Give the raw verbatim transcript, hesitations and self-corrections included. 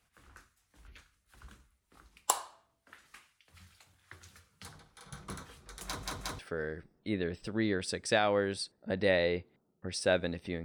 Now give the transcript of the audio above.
For either three or six hours a day, or seven if you